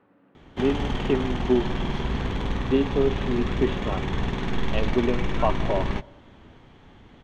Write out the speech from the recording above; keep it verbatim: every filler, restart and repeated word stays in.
Lim Kim Boon, Dato Sri Krishna, and William Farquhar.